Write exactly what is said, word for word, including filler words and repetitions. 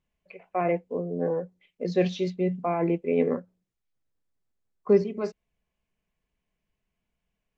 che fare con eh, esorcismi rituali prima. Così possiamo